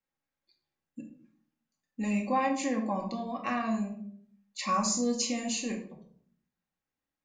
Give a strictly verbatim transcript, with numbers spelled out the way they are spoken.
累官至广东按察司佥事。